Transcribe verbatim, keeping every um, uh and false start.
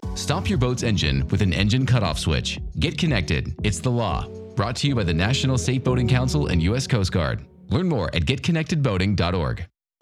Stop your boat's engine with an engine cutoff switch. Get connected. It's the law. Brought to you by the National Safe Boating Council and U S Coast Guard. Learn more at get connected boating dot org.